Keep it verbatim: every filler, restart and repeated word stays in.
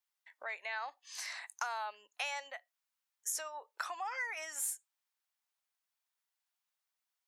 right now. Um, and so Komar is